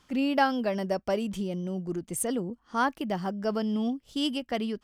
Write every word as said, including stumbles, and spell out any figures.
ಕ್ರೀಡಾಂಗಣದ ಪರಿಧಿಯನ್ನು ಗುರುತಿಸಲು ಹಾಕಿದ ಹಗ್ಗವನ್ನೂ ಹೀಗೆ ಕರೆಯುತ್ತಾರೆ.